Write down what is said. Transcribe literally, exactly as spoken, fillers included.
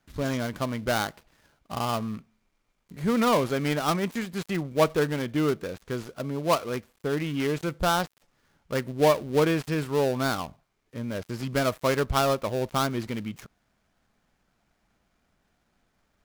planning on coming back. Um, who knows? I mean, I'm interested to see what they're going to do with this. Because, I mean, what, like thirty years have passed? Like, what? what is his role now in this? Has he been a fighter pilot the whole time? He's going to be... Tra-